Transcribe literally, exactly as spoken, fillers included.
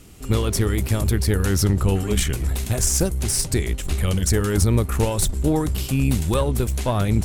Military Counterterrorism Coalition has set the stage for counterterrorism across four key, well-defined